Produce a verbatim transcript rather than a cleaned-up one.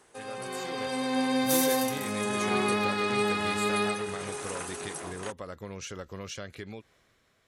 La conosce, la conosce anche molto.